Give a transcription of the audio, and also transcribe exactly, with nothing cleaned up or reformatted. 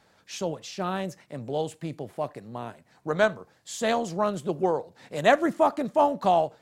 so it shines and blows people fucking mind. Remember, sales runs the world. And every fucking phone call